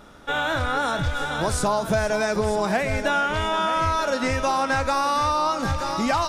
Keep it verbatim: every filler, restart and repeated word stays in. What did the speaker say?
मुसाफिर वे गो हैदर दीवानगान या